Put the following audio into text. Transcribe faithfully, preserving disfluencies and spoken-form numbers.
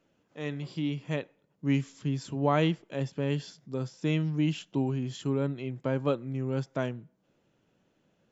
and he had with his wife expressed the same wish to his children in private numerous time